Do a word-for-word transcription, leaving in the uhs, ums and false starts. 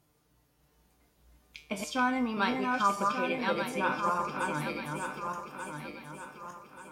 Astronomy might be complicated, but it's not rocket science.